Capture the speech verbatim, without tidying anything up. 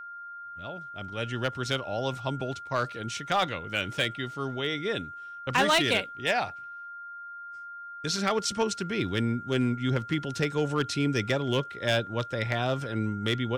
Well, I'm glad you represent all of Humboldt Park and Chicago, then. Thank you for weighing in. Appreciate I like it. it. Yeah. This is how it's supposed to be. When when you have people take over a team, they get a look at what they have and maybe what